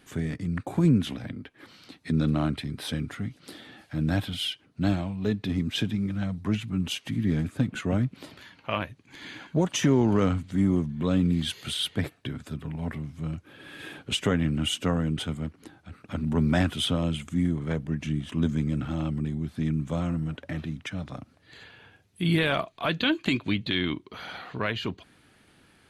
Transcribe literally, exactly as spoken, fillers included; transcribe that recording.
fair in Queensland in the nineteenth century, and that has now led to him sitting in our Brisbane studio. Thanks, Ray. Hi. What's your uh, view of Blaney's perspective that a lot of uh, Australian historians have a, a, a romanticised view of Aborigines living in harmony with the environment and each other? Yeah, I don't think we do racial